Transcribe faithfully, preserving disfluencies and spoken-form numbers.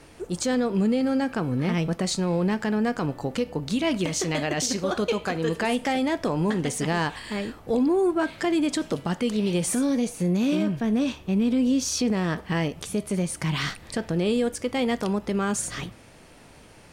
一応あの胸の中もね、はい、私のお腹の中もこう結構ギラギラしながら仕事とかに向かいたいなと思うんですが、はい、思うばっかりでちょっとバテ気味です。そうですね、うん、やっぱねエネルギッシュな季節ですから、はい、ちょっとね栄養つけたいなと思ってます、はい。